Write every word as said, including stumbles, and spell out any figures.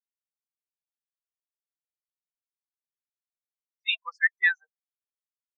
Sim, com certeza.